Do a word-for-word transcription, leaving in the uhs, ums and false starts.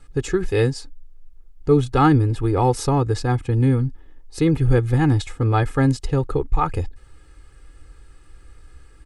The truth is, those diamonds we all saw this afternoon seem to have vanished from my friend's tailcoat pocket.